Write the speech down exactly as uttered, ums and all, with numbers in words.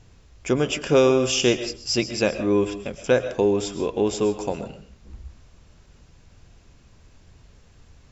Geometrical shapes, zigzag roofs, and flagpoles were also common.